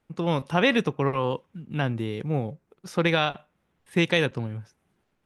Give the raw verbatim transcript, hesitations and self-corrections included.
本当もう食べるところなんで、もうそれが正解だと思います。